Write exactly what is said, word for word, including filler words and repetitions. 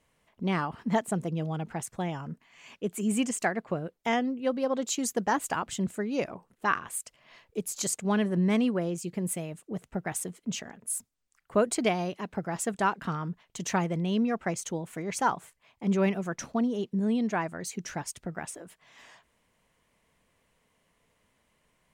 Now, that's something you'll want to press play on. It's easy to start a quote, and you'll be able to choose the best option for you, fast. It's just one of the many ways you can save with Progressive Insurance. Quote today at progressive dot com to try the Name Your Price tool for yourself and join over twenty-eight million drivers who trust Progressive.